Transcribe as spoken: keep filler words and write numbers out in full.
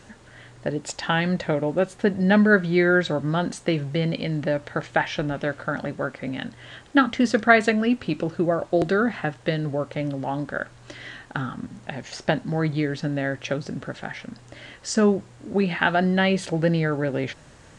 that it's time total. That's the number of years or months they've been in the profession that they're currently working in. Not too surprisingly, people who are older have been working longer. Um, have spent more years in their chosen profession. So we have a nice linear relation.